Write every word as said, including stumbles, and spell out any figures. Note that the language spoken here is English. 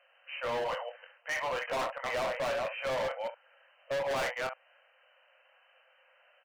show, and people that talk to me outside the show, well, like, uh,